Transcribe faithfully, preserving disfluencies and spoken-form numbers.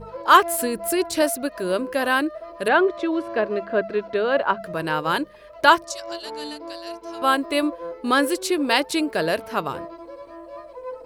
اَتھ سۭتۍ سۭتۍ چھَس بہٕ کٲم کران رنٛگ چوٗز کرنہٕ خٲطرٕ ٹٲر اکھ بناوان تَتھ چھِ الگ الگ کلر تھاوان تِم منٛزٕ چھِ میچنٛگ کلر تھاوان۔